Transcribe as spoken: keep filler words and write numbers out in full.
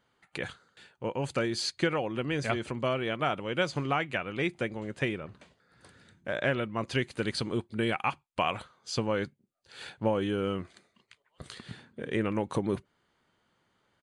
Och ofta i scroll, det minns ja. vi ju från början där. Det var ju det som laggade lite en gång i tiden. Eller man tryckte liksom upp nya appar. Så var ju, var ju innan de kom upp